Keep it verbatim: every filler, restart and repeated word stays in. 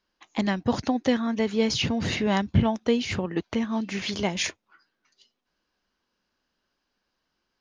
Un important terrain d'aviation fut implanté sur le terrain du village.